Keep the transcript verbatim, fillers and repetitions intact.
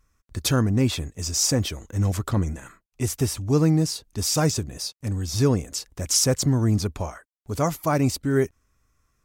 Determination is essential in overcoming them. It's this willingness, decisiveness, and resilience that sets Marines apart. With our fighting spirit,